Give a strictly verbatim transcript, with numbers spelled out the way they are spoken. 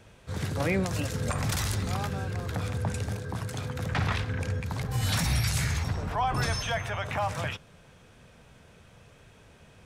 वही वही ना ना ना primary objective accomplished